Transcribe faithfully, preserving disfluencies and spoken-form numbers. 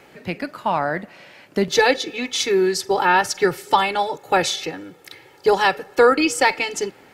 Pick a card. The judge you choose will ask your final question. You'll have thirty seconds and